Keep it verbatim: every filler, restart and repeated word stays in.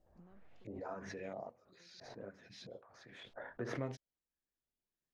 Ne? So Ja, sehr, sehr, sehr, sehr passiv. Bis man